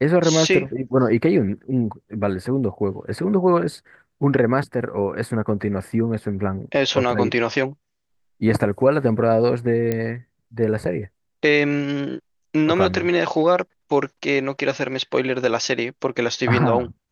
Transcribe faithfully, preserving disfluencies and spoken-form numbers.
Eso remaster, Sí. y bueno, y que hay un, un- vale, el segundo juego. ¿El segundo juego es un remaster o es una continuación? Es en plan Es una otra. Y continuación. y es tal cual la temporada dos de, de la serie. Em, ¿O no me lo cambia? terminé de jugar porque no quiero hacerme spoiler de la serie, porque la estoy viendo Ajá. aún.